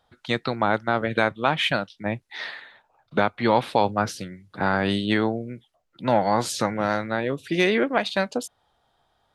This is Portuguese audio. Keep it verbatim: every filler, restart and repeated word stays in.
tinha tomado, na verdade, laxante, né? Da pior forma, assim. Aí eu. Nossa, mano, aí eu fiquei bastante assim.